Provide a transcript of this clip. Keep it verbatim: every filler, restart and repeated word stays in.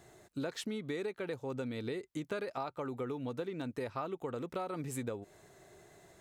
ಲಕ್ಷ್ಮೀ ಬೇರೆ ಕಡೆ ಹೋದ ಮೇಲೆ ಇತರೆ ಆಕಳುಗಳು ಮೊದಲಿನಂತೆ ಹಾಲು ಕೊಡಲು ಪ್ರಾರಂಭಿಸಿದವು.